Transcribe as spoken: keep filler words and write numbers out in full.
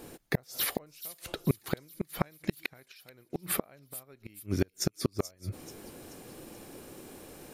Gastfreundschaft und Fremdenfeindlichkeit scheinen unvereinbare Gegensätze zu sein.